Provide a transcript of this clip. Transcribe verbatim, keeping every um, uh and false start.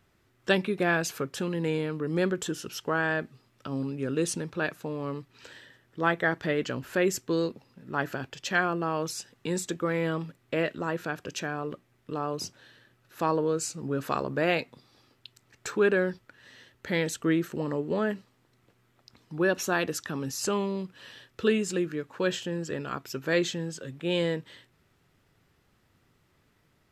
Thank you guys for tuning in. Remember to subscribe on your listening platform. Like our page on Facebook, Life After Child Loss, Instagram, at Life After Child Loss. Follow us, and we'll follow back. Twitter, Parents Grief one oh one. Website is coming soon. Please leave your questions and observations. Again,